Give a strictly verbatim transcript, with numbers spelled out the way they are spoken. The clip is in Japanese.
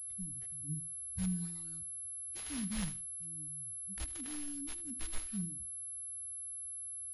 なんですけども、あのー、ですので、あのー、私の中に